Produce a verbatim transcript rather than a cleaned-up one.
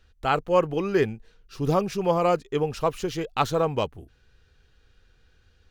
তারপর বললেন সুধাংশু মহারাজ এবং সবশেষে আসারাম বাপু